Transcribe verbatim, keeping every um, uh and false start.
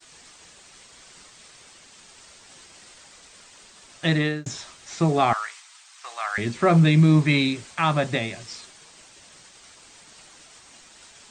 It is Solari. Solari. It's from the movie Amadeus.